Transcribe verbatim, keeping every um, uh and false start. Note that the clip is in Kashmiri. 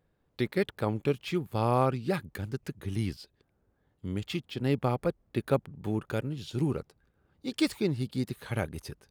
ٹکٹ کاؤنٹر چھ واریاہ گندٕ تہٕ غلیظ۔ مےٚ چھ چنئی باپت ٹکٹ بُک کرنٕچ ضرورت، یہ کتھ کٔنۍ ہیٚکہ ییٚتہ کھڑا گٔژھتھ؟